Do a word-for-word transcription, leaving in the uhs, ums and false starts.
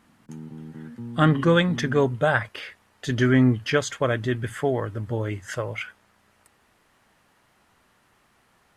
I'm going to go back to doing just what I did before, the boy thought.